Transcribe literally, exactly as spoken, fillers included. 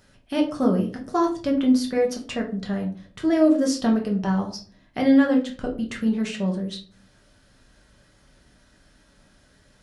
Aunt Chloe, a cloth dipped in spirits of turpentine to lay over the stomach and bowels, and another to put between her shoulders.